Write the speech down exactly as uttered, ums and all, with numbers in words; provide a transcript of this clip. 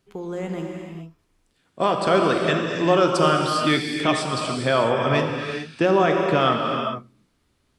learning. Oh, totally. And a lot of the times your customers from hell, I mean, they're like, um,